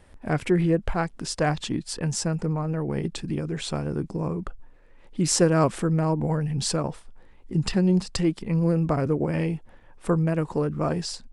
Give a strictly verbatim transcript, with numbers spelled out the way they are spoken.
After he had packed the statutes and sent them on their way to the other side of the globe, he set out for Melbourne himself, intending to take England by the way for medical advice